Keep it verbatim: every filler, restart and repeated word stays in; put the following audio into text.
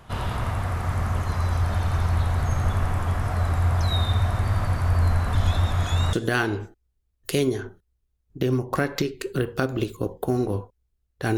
Sudan, Kenya, Democratic Republic of Congo,